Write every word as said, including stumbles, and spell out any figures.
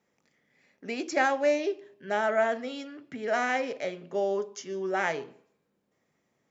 Li Jiawei Naraina Pillai and Goh Chiew Lye